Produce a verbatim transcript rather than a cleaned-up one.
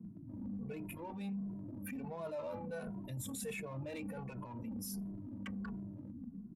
Rick Rubin firmó a la banda en su sello American Recordings.